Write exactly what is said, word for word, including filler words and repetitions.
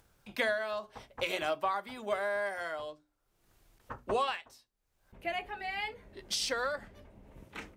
Girl in a Barbie world. What? Can I come in? Sure.